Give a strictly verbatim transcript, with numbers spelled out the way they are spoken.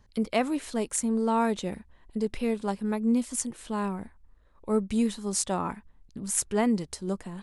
and every flake seemed larger and appeared like a magnificent flower, or a beautiful star. It was splendid to look at.